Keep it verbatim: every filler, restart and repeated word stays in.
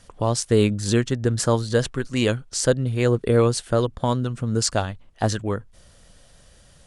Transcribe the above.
Whilst they exerted themselves desperately, a sudden hail of arrows fell upon them from the sky, as it were.